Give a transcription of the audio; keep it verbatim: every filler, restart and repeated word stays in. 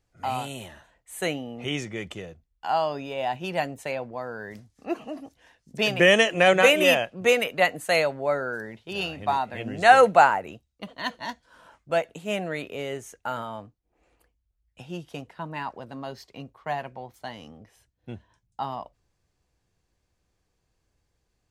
Man. Uh, scene. He's a good kid. Oh, yeah. He doesn't say a word. Bennett, Bennett? No, not Bennett, yet. Bennett doesn't say a word. He no, ain't Henry, bothering Henry's nobody. But Henry is, um, he can come out with the most incredible things. Hmm. Uh,